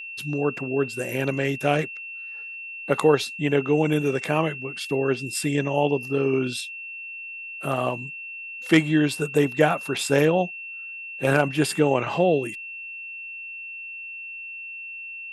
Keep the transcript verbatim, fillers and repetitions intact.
more towards the anime type. Of course, you know, going into the comic book stores and seeing all of those um, figures that they've got for sale. And I'm just going, holy